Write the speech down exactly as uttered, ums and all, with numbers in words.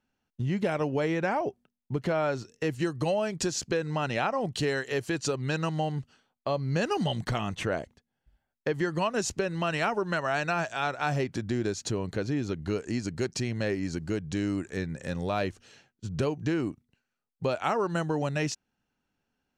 you got to weigh it out. Because if you're going to spend money, I don't care if it's a minimum a minimum contract. If you're going to spend money, I remember, and I I, I hate to do this to him because he's a good he's a good teammate, he's a good dude in in life, he's a dope dude. But I remember when they